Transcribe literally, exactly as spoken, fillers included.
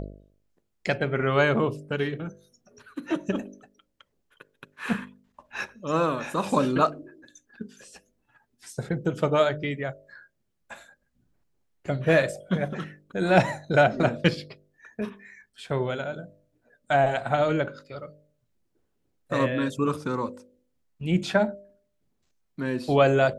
كتب الرواية وهو في الطريق. اه صح ولا لا؟ في سفينة الفضاء أكيد يعني. كان ده اسمه يعني. لا لا لا، مش مش هو، لا لا. آه هقول لك اختيارات. طب آه ماشي، قول اختيارات. نيتشه ماشي. ولا